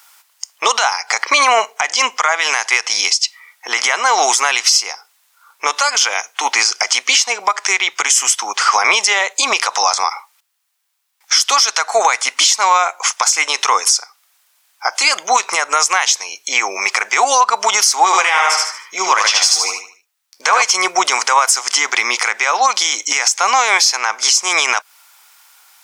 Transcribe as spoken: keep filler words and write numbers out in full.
Ну да, как минимум один правильный ответ есть. Легионеллу узнали все. Но также тут из атипичных бактерий присутствуют хламидия и микоплазма. Что же такого атипичного в последней троице? Ответ будет неоднозначный, и у микробиолога будет свой вариант, и у врача свой. Давайте не будем вдаваться в дебри микробиологии и остановимся на объяснении на